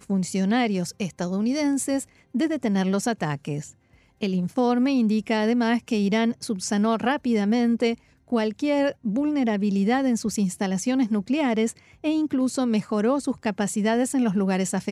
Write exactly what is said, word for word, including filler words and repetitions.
funcionarios estadounidenses de detener los ataques. El informe indica además que Irán subsanó rápidamente cualquier vulnerabilidad en sus instalaciones nucleares e incluso mejoró sus capacidades en los lugares afectados.